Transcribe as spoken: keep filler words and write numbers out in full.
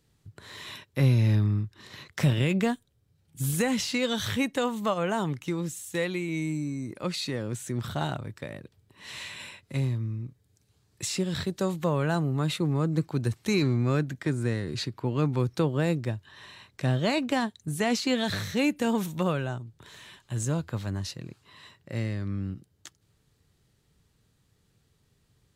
כרגע זה השיר הכי טוב בעולם, כי הוא עושה לי אושר ושמחה וכאלה. השיר הכי טוב בעולם הוא משהו מאוד נקודתי, מאוד כזה שקורה באותו רגע. כרגע זה השיר הכי טוב בעולם. אז זו הכוונה שלי.